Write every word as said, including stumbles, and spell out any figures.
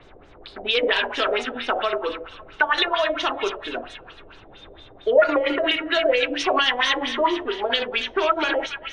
দিয়ে যার জন্য সাফার করতো তাহলে ও এইসব করছিল ওর মেন্টালিটিটা এই সময় একদম মানে ভীষণ মানে